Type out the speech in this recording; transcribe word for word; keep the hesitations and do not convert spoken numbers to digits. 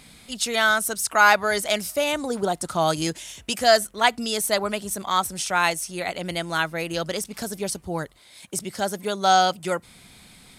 Patreon subscribers and family, we like to call you, because like Mia said, we're making some awesome strides here at M and M Live Radio, but it's because of your support. It's because of your love, your